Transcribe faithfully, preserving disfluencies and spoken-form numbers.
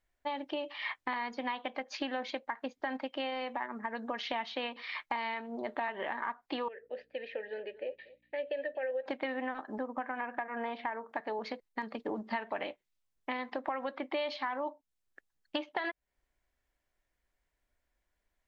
আরকি আ যে নায়িকাটা ছিল সে পাকিস্তান থেকে বা ভারতবর্ষে আসে অ্যাম তার আত্মীয়র অস্থি বিসর্জন দিতে। অ্যা কিন্তু পরবর্তীতে বিভিন্ন দুর্ঘটনার কারণে শাহরুখ তাকে ও সেখান থেকে উদ্ধার করে। অ্যা তো পরবর্তীতে শাহরুখ পাকিস্তানে